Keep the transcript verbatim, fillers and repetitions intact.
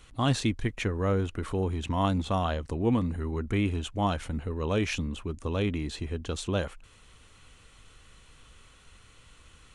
An icy picture rose before his mind's eye of the woman who would be his wife and her relations with the ladies he had just left.